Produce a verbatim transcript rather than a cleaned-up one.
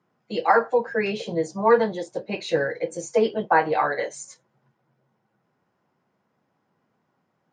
The artful creation is more than just a picture, it's a statement by the artist.